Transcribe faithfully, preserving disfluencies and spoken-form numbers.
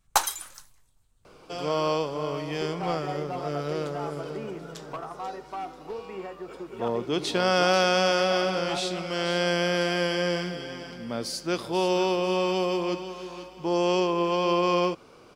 با دو چشم مست خود با